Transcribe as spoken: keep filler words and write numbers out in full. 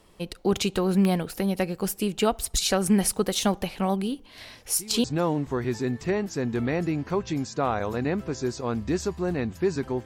určitou změnu. Stejně tak jako Steve Jobs přišel s neskutečnou technologií, s čím known for his intense and demanding coaching style and emphasis on discipline and physical